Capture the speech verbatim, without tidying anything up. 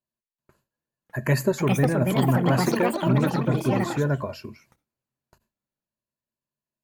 Aquesta s'ordena de forma clàssica amb una superposició de cossos.